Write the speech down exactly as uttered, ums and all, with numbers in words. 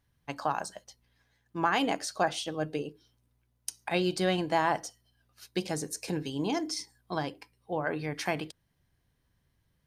my closet. My next question would be, are you doing that because it's convenient? Like, or you're trying to